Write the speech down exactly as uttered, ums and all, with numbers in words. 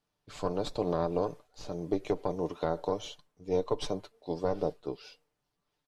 Οι φωνές των άλλων, σαν μπήκε ο Πανουργάκος, διέκοψαν την κουβέντα τους.